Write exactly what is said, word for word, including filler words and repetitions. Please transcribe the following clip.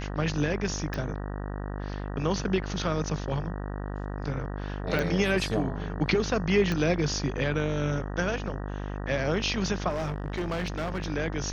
Mas Legacy, cara, eu não sabia que funcionava dessa forma. Entendeu? Pra é, mim era funciona. Tipo, o que eu sabia de Legacy era. Na verdade, não. É, antes de você falar, o que eu imaginava de Legacy